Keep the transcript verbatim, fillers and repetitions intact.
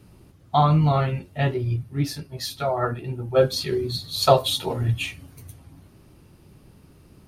Online Eddie recently starred in the web series "Self Storage".